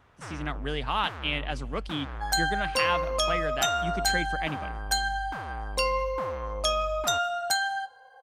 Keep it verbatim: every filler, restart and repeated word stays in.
season out really hot, and as a rookie, you're going to have a player that you could trade for anybody.